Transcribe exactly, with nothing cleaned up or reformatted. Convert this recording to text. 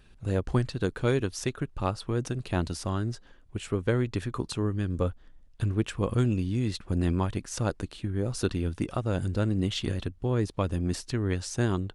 They appointed a code of secret passwords and countersigns which were very difficult to remember, and which were only used when they might excite the curiosity of the other and uninitiated boys by their mysterious sound.